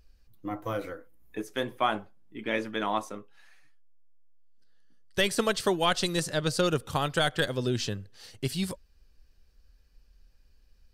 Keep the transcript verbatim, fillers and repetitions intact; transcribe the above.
My pleasure. It's been fun. You guys have been awesome. Thanks so much for watching this episode of Contractor Evolution. If you've